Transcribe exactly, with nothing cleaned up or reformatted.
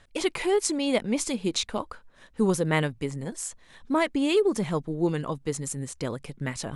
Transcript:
It occurred to me that Mister Hitchcock, who was a man of business, might be able to help a woman of business in this delicate matter.